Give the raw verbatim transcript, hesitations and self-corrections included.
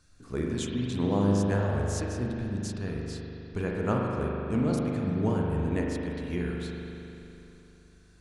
This region lies now in six independent states, but economically, it must become one in the next fifty years.